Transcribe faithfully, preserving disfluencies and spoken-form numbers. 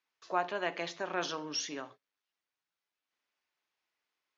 quatre d'aquesta resolució.